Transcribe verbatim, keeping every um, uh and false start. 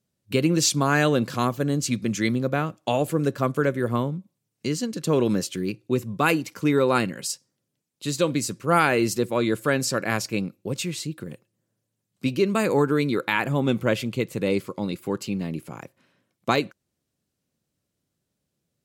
Getting the smile and confidence you've been dreaming about, all from the comfort of your home, isn't a total mystery with Byte clear aligners. Just don't be surprised if all your friends start asking, what's your secret? Begin by ordering your at-home impression kit today for only fourteen ninety-five dollars. Byte